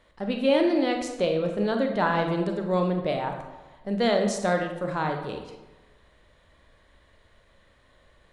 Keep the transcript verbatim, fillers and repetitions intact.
I began the next day with another dive into the Roman bath, and then started for Highgate.